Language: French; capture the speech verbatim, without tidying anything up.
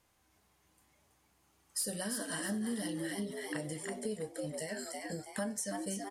Cela a amené l'Allemagne à développer le Panther ou Panzerwaffe